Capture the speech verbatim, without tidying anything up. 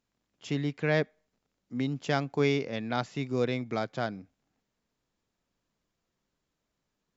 Chilli Crab Min Chiang Kueh and Nasi Goreng Belacan